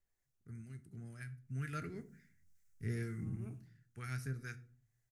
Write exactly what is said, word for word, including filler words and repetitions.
Es muy, como es muy largo, eh, Ujú. puedes hacer de